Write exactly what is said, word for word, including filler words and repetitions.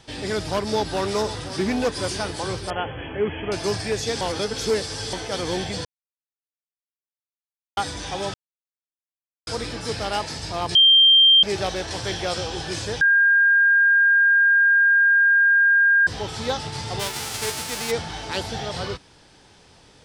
এখানে ধর্ম বর্ণ বিভিন্ন পেশার মানুষ তারা এই উৎসবে যোগ দিয়েছে আরো রঙিন এবং পরে কিন্তু তারা নিয়ে যাবে পতেঙ্গার উদ্দেশ্যে প্রক্রিয়া এবং সেটিকে দিয়ে আইনশৃঙ্খলা ভাবে